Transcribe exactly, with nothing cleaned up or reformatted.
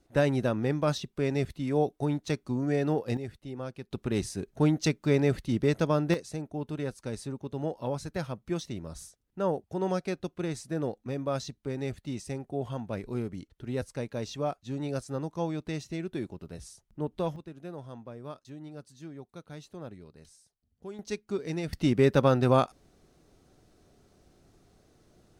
だいにだんメンバーシップ エヌエフティー をコインチェック運営の エヌエフティー マーケットプレイス、コインチェック エヌエフティー ベータ版で先行取り扱いすることも合わせて発表しています。なお、このマーケットプレイスでのメンバーシップ エヌエフティー 先行販売及び取扱い開始はじゅうにがつなのかを予定しているということです。ノットアホテルでの販売はじゅうにがつじゅうよっか開始となるようです。コインチェック エヌエフティー ベータ版では